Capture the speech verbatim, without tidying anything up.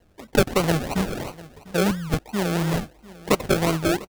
quatre-vingt-six route de Courroux, quatre-vingt-deux